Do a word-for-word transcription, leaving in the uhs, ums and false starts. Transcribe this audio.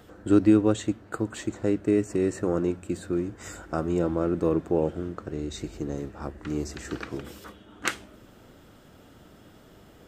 যদিও বা শিক্ষক শিখাইতে চেয়েছে অনেক কিছুই, আমি আমার দর্প অহংকারে শিখি নাই, ভাব নিয়েছি শুধু।